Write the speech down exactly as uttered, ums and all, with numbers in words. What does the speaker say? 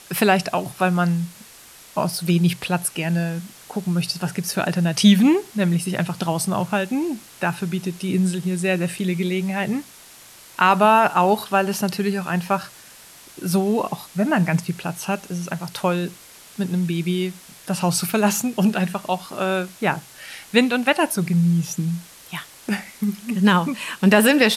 Vielleicht auch, weil man aus wenig Platz gerne gucken möchte, was gibt es für Alternativen, nämlich sich einfach draußen aufhalten. Dafür bietet die Insel hier sehr, sehr viele Gelegenheiten. Aber auch, weil es natürlich auch einfach so, auch wenn man ganz viel Platz hat, ist es einfach toll, mit einem Baby das Haus zu verlassen und einfach auch äh, ja, Wind und Wetter zu genießen. Ja, genau. Und da sind wir